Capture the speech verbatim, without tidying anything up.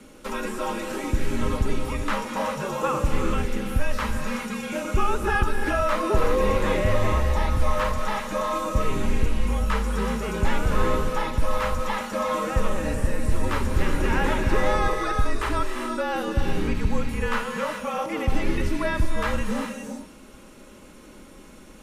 Anything that you ever wanted.